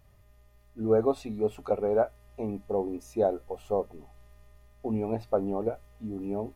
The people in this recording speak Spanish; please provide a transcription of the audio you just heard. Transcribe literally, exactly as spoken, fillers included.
Luego siguió su carrera en Provincial Osorno, Unión Española y Unión